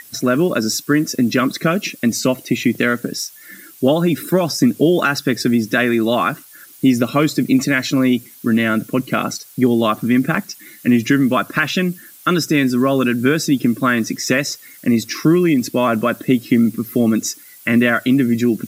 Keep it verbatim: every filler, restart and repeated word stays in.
level as a sprints and jumps coach and soft tissue therapist. While he frosts in all aspects of his daily life, he's the host of internationally renowned podcast, Your Life of Impact, and is driven by passion, understands the role that adversity can play in success, and is truly inspired by peak human performance and our individual potential.